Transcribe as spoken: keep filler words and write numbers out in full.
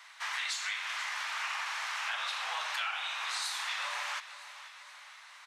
History. I was more a guy who was, you know,